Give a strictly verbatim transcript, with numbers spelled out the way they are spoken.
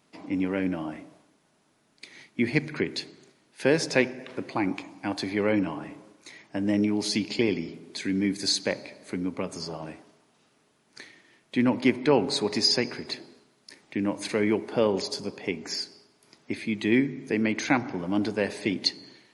in your own eye. You hypocrite, first take the plank out of your own eye, and then you will see clearly to remove the speck from your brother's eye. Do not give dogs what is sacred. Do not throw your pearls to the pigs. If you do, they may trample them under their feet